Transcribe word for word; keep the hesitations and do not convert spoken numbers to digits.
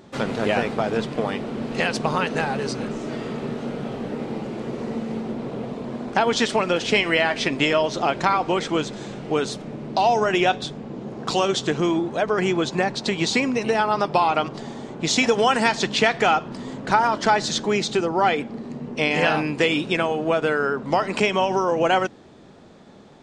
I yeah. think by this point. Yeah, it's behind that, isn't it? That was just one of those chain reaction deals. Uh, Kyle Busch was was already up close to whoever he was next to. You see him down on the bottom. You see the one has to check up. Kyle tries to squeeze to the right, and yeah. they, you know, whether Martin came over or whatever.